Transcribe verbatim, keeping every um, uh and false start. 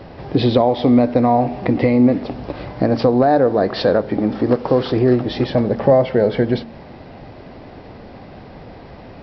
This is also methanol containment, and it's a ladder-like setup. You can, if you look closely here, you can see some of the cross rails here. Just